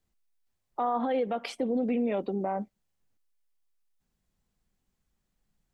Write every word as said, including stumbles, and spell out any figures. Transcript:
Aa, hayır bak işte bunu bilmiyordum ben.